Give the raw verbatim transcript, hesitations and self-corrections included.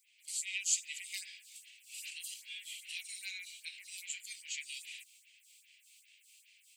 Eso significa no, no arreglar el problema de los enfermos, sino